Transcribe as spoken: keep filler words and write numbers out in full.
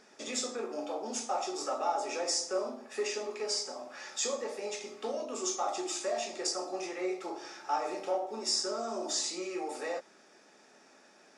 Disso eu pergunto, alguns partidos da base já estão fechando questão. O senhor defende que todos os partidos fechem questão com direito a eventual punição, se houver